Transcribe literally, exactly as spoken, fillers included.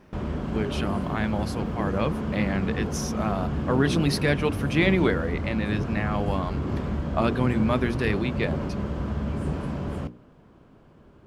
which um, I am also a part of, and it's uh, originally scheduled for January, and it is now um, uh, going to be Mother's Day weekend.